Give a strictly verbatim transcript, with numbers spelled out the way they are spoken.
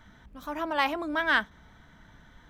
แล้วเขาทำอะไรให้มึงมั่งอะ